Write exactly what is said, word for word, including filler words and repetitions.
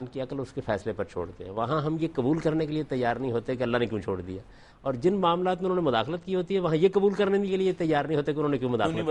की अक्ल उसके फैसले पर छोड़ते हैं। वहाँ हम ये कबूल करने के लिए तैयार नहीं होते कि अल्लाह ने क्यों छोड़ दिया, और जिन मामलात में उन्होंने मुदाखलत की होती है वहाँ ये कबूल करने के लिए तैयार नहीं होते कि उन्होंने क्यों मुदाखलत